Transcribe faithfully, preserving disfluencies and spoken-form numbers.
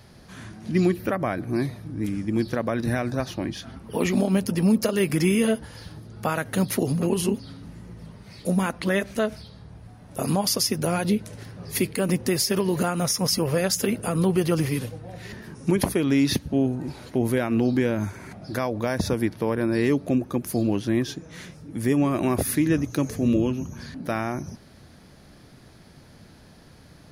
de muito trabalho, né? De, de muito trabalho de realizações. Hoje um momento de muita alegria para Campo Formoso, uma atleta da nossa cidade ficando em terceiro lugar na São Silvestre, a Núbia de Oliveira. Muito feliz por, por ver a Núbia galgar essa vitória, né? Eu como Campo Formosense, ver uma, uma filha de Campo Formoso tá